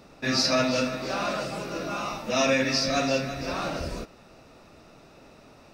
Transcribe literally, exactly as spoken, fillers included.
रिसालत, दारे रिसालत,